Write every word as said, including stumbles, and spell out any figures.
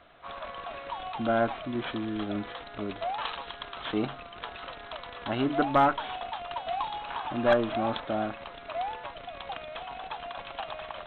But this isn't good. See? I hit the box and there is no star.